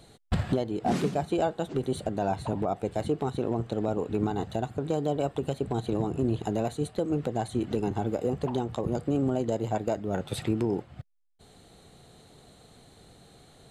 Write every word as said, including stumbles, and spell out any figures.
Jadi, aplikasi Artos Bitis adalah sebuah aplikasi penghasil uang terbaru, di mana cara kerja dari aplikasi penghasil uang ini adalah sistem investasi dengan harga yang terjangkau, yakni mulai dari harga dua ratus ribu.